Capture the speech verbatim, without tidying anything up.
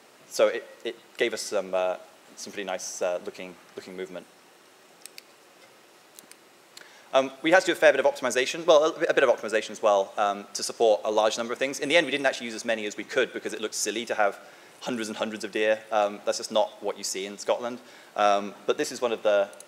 So it, it gave us some, uh, some pretty nice uh, looking, looking movement. Um, we had to do a fair bit of optimization, well, a, a bit of optimization as well, um, to support a large number of things. In the end, we didn't actually use as many as we could because it looked silly to have hundreds and hundreds of deer. Um, that's just not what you see in Scotland. Um, but this is one of the,